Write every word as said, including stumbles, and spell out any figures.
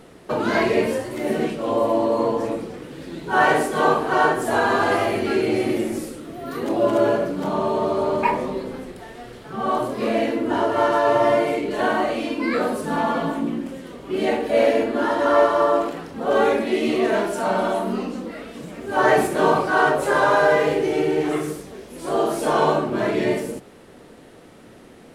Jetzt will ich rot, weil's doch grad Zeit ist, gut noch. Noch gehen wir weiter in Gottes Namen, wir kämen auch wohl wieder zusammen. Weil's doch grad Zeit ist, so sagen wir jetzt.